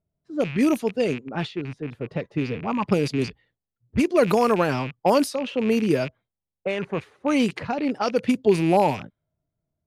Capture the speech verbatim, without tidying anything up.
This is a beautiful thing. I shouldn't say for Tech Tuesday. Why am I playing this music? People are going around on social media and for free cutting other people's lawn.